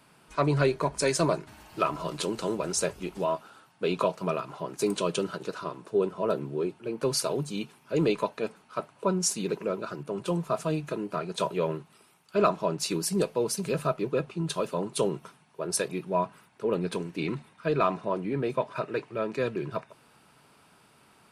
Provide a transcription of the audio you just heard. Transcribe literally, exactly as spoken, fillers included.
下面係國際新聞。南韓總統尹錫悅話，美國同埋南韓正在進行嘅談判可能會令到首爾喺美國嘅核軍事力量嘅行動中發揮更大嘅作用。喺南韓朝鮮日報星期一發表嘅一篇採訪中，尹錫悅話，討論嘅重點係南韓與美國核力量嘅聯合